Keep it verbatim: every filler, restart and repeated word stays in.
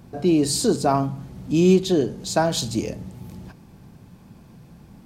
第四章一至三十节。